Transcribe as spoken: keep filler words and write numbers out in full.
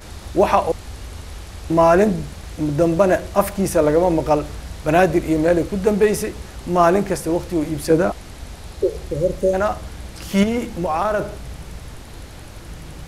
waxa maalin dambana afkiisa lagama maqal banaadir iyo meel ku dambeysay maalin kasta waqti uu iibsada horteena kii mucaarad